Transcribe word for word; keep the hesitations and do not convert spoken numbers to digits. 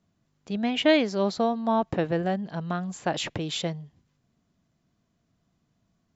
Dementia is also more prevalent among such patients.